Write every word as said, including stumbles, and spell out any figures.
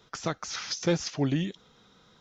successfully